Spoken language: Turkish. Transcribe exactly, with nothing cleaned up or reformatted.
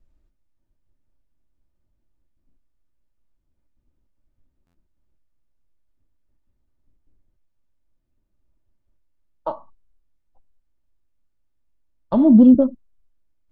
A- Ama bunda